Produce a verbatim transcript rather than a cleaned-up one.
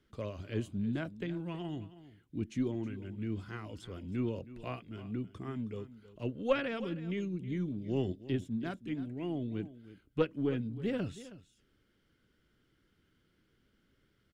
Because there's nothing wrong with you owning a new house or a new apartment, a new condo, or whatever new you want. There's nothing wrong with it. But when this